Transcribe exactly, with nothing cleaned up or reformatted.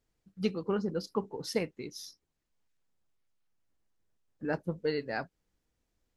Llegó a conocer los cocosetes, la papelera.